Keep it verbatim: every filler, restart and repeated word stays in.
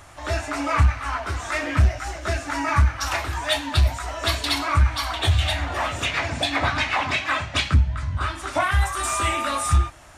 This is my house, and this, this is my house, and this, this is my house, and this, this is my house. I'm surprised to see this.